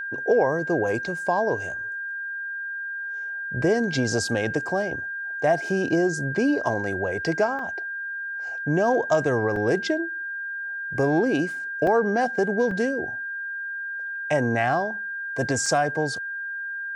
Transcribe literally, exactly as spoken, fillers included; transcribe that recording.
or the way to follow him. Then Jesus made the claim that he is the only way to God. No other religion, belief, or method will do. And now the disciples